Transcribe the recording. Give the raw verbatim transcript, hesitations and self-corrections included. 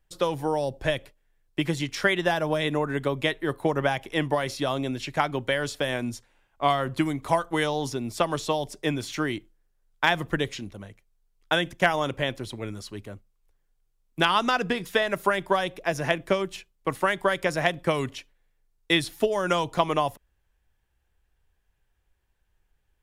overall pick because you traded that away in order to go get your quarterback in Bryce Young, and the Chicago Bears fans are doing cartwheels and somersaults in the street. I have a prediction to make. I think the Carolina Panthers are winning this weekend. Now, I'm not a big fan of Frank Reich as a head coach, but Frank Reich as a head coach is four and oh coming off